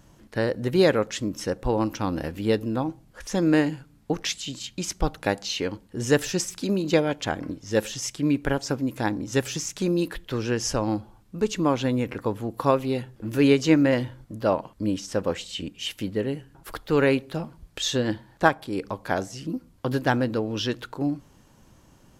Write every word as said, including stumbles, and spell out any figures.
Te dwie rocznice połączone w jedno chcemy uczcić i spotkać się ze wszystkimi działaczami, ze wszystkimi pracownikami, ze wszystkimi, którzy są być może nie tylko w Łukowie. Wyjedziemy do miejscowości Świdry, w której to przy takiej okazji oddamy do użytku